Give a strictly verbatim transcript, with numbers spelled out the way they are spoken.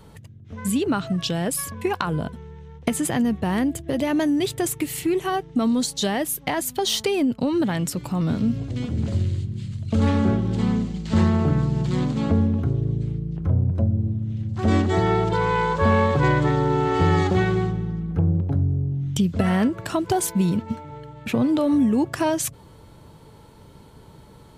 Sie machen Jazz für alle. Es ist eine Band, bei der man nicht das Gefühl hat, man muss Jazz erst verstehen, um reinzukommen. Die Band kommt aus Wien. Rund um Lukas